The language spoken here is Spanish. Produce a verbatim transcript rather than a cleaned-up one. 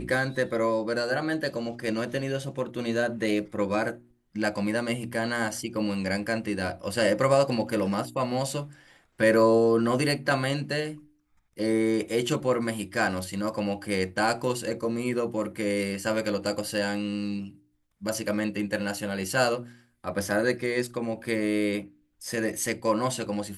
Picante, pero verdaderamente como que no he tenido esa oportunidad de probar la comida mexicana así como en gran cantidad. O sea, he probado como que lo más famoso, pero no directamente eh, hecho por mexicanos, sino como que tacos he comido porque sabe que los tacos se han básicamente internacionalizado, a pesar de que es como que se, de- se conoce como si